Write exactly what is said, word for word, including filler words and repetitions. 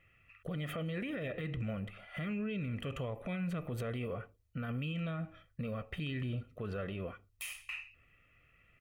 Kwenye familia ya Edmund, Henry ni mtoto wa kwanza kuzaliwa na Mina ni wa pili kuzaliwa.